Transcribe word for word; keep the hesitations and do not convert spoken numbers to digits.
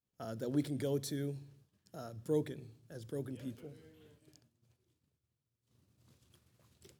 uh, that we can go to uh, broken, as broken people.